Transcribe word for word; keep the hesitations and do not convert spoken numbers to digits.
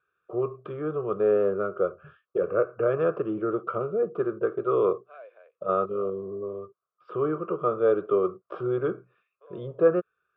こうっていうのもね、なんか、いや、ら来年あたり色々考えてるんだけど、はいはい。あの、そういうこと考えると、ツール、インターネ